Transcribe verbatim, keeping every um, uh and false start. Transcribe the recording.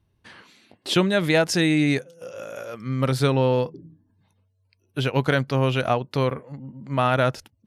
Čo mňa viacej uh, mrzelo, že okrem toho, že autor má rád